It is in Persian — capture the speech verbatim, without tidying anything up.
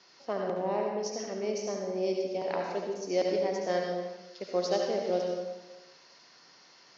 فناور مثل همه صنایع دیگر افراد زیادی هستند که فرصت ابراز